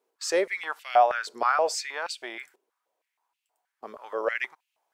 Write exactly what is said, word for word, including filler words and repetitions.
saving your file as miles C S V. I'm overwriting